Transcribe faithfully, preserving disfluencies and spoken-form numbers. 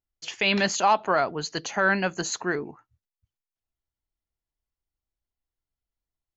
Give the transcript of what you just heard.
famous opera was The Turn of the Screw.